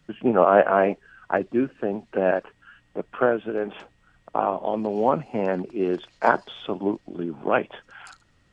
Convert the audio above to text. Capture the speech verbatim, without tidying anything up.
You know, I, I, I do think that the president, uh, on the one hand, is absolutely right